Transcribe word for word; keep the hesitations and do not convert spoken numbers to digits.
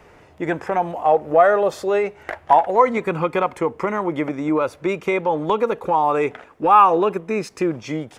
You can print them out wirelessly, uh, or you can hook it up to a printer. We give you the U S B cable, and look at the quality. Wow, look at these two G